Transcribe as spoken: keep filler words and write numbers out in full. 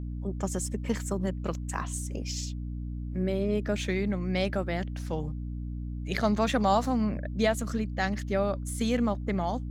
und dass es wirklich so ein Prozess ist. Mega schön und mega wertvoll. Ich habe fast am Anfang wie auch so ein bisschen gedacht, ja, sehr mathematisch.